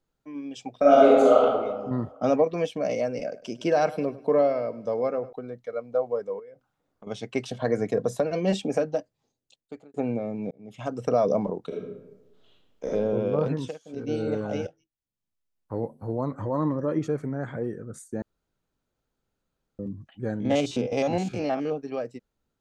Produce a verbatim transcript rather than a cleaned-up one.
مش مقتنع بيه بصراحة أوي يعني. إمم. أنا برضه مش م يعني أك أكيد عارف إن الكورة مدوّرة وكل الكلام ده وبيضاوية، ما باشكّكش في حاجة زي كده، بس أنا مش مصدّق فكرة إن إن إن في حد طلع على القمر وكده. آآ والله أنت شايف مش إن دي آه، حقيقة؟ هو هو أنا هو أنا من رأيي شايف إن هي حقيقة، بس يعني يعني مش ماشي، هي مش ممكن يعملوها دلوقتي.